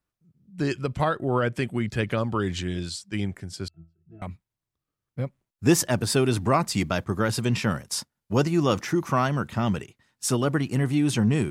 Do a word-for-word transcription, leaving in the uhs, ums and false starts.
the the part where I think we take umbrage is the inconsistency. Yeah. Yep. This episode is brought to you by Progressive Insurance. Whether you love true crime or comedy, celebrity interviews or news,